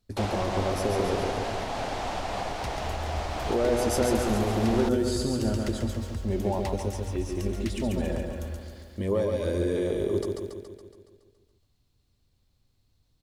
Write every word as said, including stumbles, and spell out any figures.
C'est ton temps pour ça. Ouais, c'est ça, c'est une mauvaise investissement, j'ai l'impression. Mais bon, après ça, ça c'est une autre question. Mais, mais ouais, euh, autre, autre, autre.